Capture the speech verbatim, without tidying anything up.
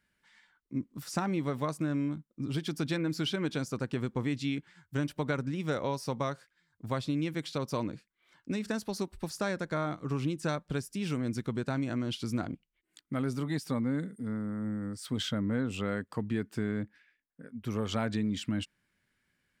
Sami we własnym życiu codziennym słyszymy często takie wypowiedzi wręcz pogardliwe o osobach właśnie niewykształconych. No i w ten sposób powstaje taka różnica prestiżu między kobietami a mężczyznami. No ale z drugiej strony yy, słyszymy, że kobiety dużo rzadziej niż mężczyźni